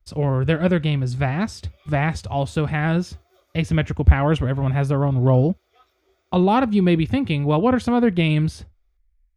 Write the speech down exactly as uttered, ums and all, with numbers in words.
or their other game is Vast. Vast also has asymmetrical powers where everyone has their own role. A lot of you may be thinking, well, what are some other games